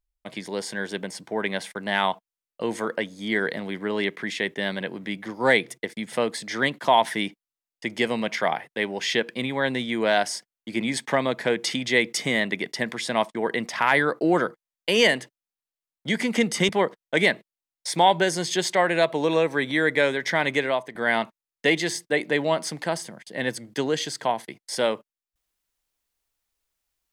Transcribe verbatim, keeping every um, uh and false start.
Monkeys listeners have been supporting us for now over a year, and we really appreciate them. And it would be great if you folks drink coffee to give them a try. They will ship anywhere in the U S. You can use promo code T J ten to get ten percent off your entire order. And you can continue. Again, small business just started up a little over a year ago. They're trying to get it off the ground. They just, they, they want some customers, and it's delicious coffee. So